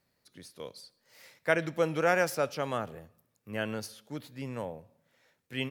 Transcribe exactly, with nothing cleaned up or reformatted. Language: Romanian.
Hristos, care după îndurarea sa cea mare ne-a născut din nou prin